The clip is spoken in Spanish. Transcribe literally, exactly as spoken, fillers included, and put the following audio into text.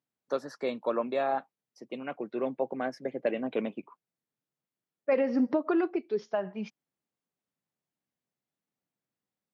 Entonces, que en Colombia se tiene una cultura un poco más vegetariana que en México. Pero es un poco lo que tú estás diciendo.